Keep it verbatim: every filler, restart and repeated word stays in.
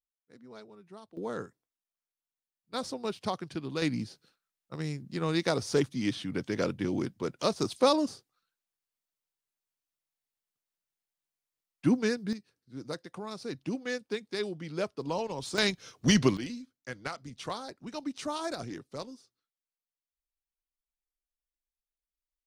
maybe you might want to drop a word. Not so much talking to the ladies. I mean, you know, they got a safety issue that they got to deal with. But us as fellas, do men be, like the Quran said, do men think they will be left alone on saying we believe and not be tried? We're going to be tried out here, fellas.